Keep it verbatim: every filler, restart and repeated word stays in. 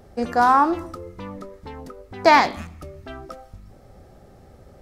become ten.